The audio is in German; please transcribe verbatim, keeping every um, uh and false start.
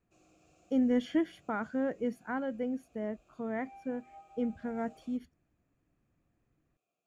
In der Schriftsprache ist allerdings der korrekte Imperativ